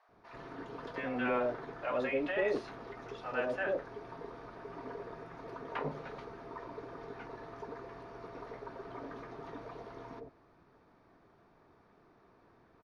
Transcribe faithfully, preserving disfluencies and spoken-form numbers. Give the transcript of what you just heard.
And uh, that was eight days. So that's it.